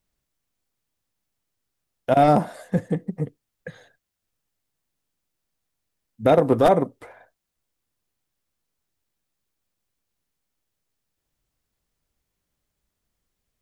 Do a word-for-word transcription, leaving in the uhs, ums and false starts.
اه. ضرب ضرب.